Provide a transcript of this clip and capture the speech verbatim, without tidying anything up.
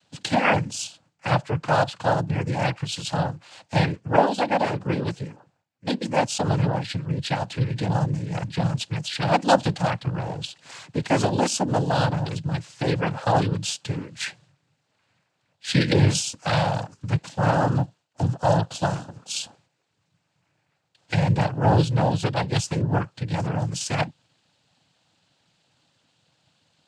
Parents, after Pat's called near the actress's home, hey, Rose, I gotta agree with you. Maybe that's somebody I should reach out to to get on the uh, John Smith show. I'd love to talk to Rose, because Alyssa Milano is my favorite Hollywood stooge. She is uh, the clown of all clowns. And uh, Rose knows it. I guess they work together on the set.